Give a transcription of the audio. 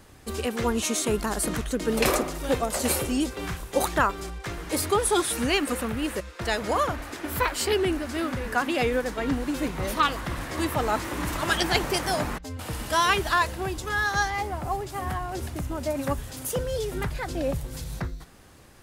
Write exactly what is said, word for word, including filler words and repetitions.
Everyone should say that as a butler بالليل to put us to sleep. أختها. It's gone so slim for some reason. Like what? You're fat shaming the building. Kariya, you know the buying movie thing there. Fala. Who fala? I'm excited though. Guys, at Courage Drive, our old house. It's not there anymore. Timmy, is my cat there?